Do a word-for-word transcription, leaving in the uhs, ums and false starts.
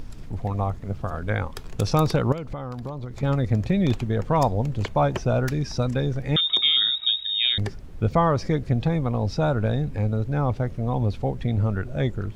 before knocking the fire down. The Sunset Road fire in Brunswick County continues to be a problem despite Saturdays, Sundays, and the fire escaped containment on Saturday and is now affecting almost fourteen hundred acres.